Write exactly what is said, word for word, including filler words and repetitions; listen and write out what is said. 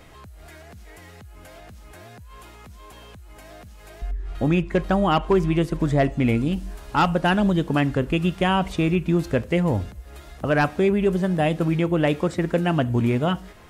उम्मीद करता हूँ आपको इस वीडियो से कुछ हेल्प मिलेगी। आप बताना मुझे कमेंट करके कि क्या आप शेयरइट यूज़ करते हो। अगर आपको ये वीडियो पसंद आए तो वीडियो को लाइक और शेयर करना मत भूलिएगा।